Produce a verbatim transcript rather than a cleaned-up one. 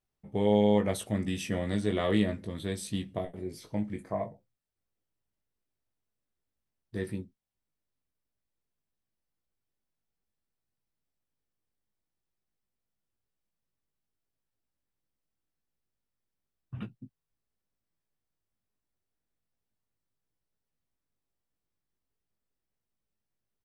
por las condiciones de la vida. Entonces sí, parce, es complicado. Defin-